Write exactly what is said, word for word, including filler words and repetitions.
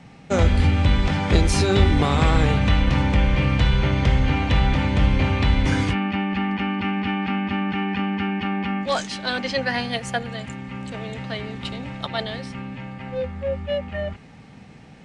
Into mine. Watch an audition for Hey Hey It's Saturday. Do you want me to play you a tune up my nose?